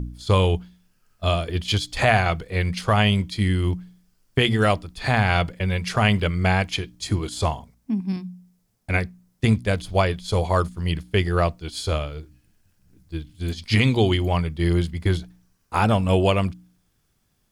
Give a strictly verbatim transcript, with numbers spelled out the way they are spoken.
So uh, it's just tab and trying to figure out the tab and then trying to match it to a song. Mm-hmm. And I think that's why it's so hard for me to figure out this, uh, this, this jingle we want to do, is because I don't know what I'm